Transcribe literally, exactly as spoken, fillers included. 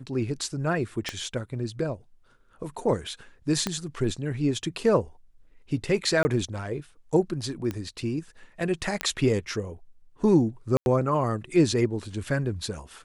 hits the knife which is stuck in his belt. Of course, this is the prisoner he is to kill. He takes out his knife, opens it with his teeth, and attacks Pietro, who, though unarmed, is able to defend himself.